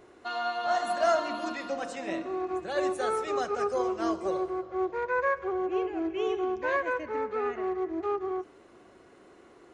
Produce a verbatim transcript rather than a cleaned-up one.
Aj, zdrav mi budi domaćine. Zdravica svima tako naokolo. Vino piju dvadeset drugara.